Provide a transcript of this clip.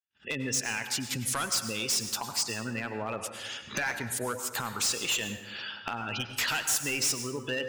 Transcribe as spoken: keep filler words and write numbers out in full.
in this act, he confronts Mace and talks to him, and they have a lot of back and forth conversation. Uh, he cuts Mace a little bit